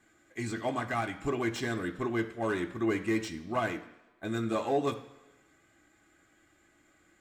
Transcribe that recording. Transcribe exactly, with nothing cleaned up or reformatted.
he's like, oh my God, he put away Chandler, he put away Poirier, he put away Gaethje, right? And then the all the